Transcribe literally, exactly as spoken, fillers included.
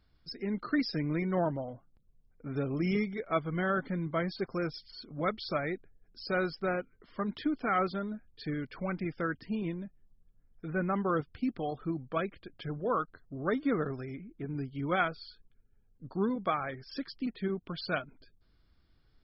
is increasingly normal. The League of American Bicyclists website says that from two thousand to twenty thirteen, the number of people who biked to work regularly in the U S grew by sixty-two percent.